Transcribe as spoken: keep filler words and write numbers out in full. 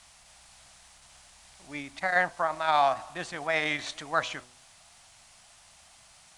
We turn from our busy ways to worship